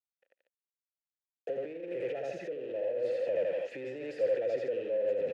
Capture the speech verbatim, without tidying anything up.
obey classical laws of physics or classical laws of